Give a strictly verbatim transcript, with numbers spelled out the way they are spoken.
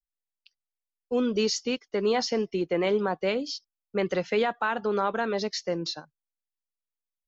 Un dístic tenia sentit en ell mateix mentre feia part d'una obra més extensa.